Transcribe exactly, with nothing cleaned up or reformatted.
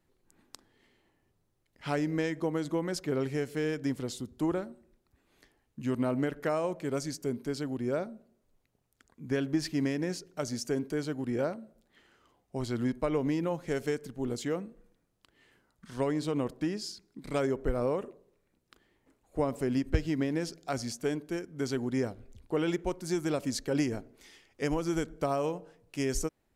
Jaime Gómez Gómez, que era el jefe de infraestructura, Jornal Mercado, que era asistente de seguridad, Delvis Jiménez, asistente de seguridad, José Luis Palomino, jefe de tripulación, Robinson Ortiz, radiooperador, Juan Felipe Jiménez, asistente de seguridad. ¿Cuál es la hipótesis de la Fiscalía? Hemos detectado que estas